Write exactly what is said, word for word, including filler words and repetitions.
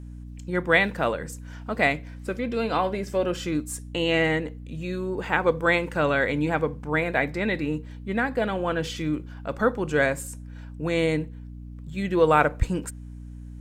Your brand colors. Okay, so if you're doing all these photo shoots and you have a brand color and you have a brand identity, you're not going to want to shoot a purple dress when you do a lot of pinks.